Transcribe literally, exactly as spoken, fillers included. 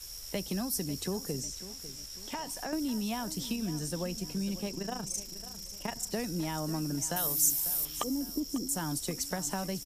They can also be talkers. Cats only meow to humans as a way to communicate with us. Cats don't meow among themselves. They make different sounds to express how they